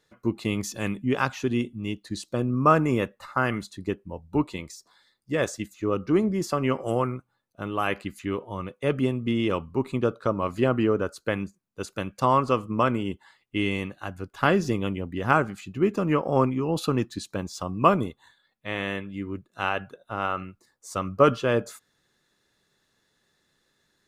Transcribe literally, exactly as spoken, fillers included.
bookings, and you actually need to spend money at times to get more bookings. Yes, if you are doing this on your own, and like if you're on Airbnb or booking dot com or V R B O that spend that spend tons of money in advertising on your behalf, if you do it on your own, you also need to spend some money, and you would add um, some budget